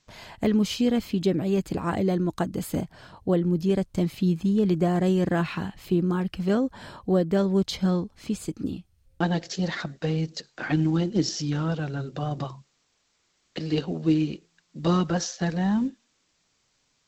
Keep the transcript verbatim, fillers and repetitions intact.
المشيرة في جمعية العائلة المقدسة والمديرة التنفيذية لداري الراحة في ماركفيل ودلويتش هيل في سيدني. أنا كتير حبيت عنوان الزيارة للبابا اللي هو بابا السلام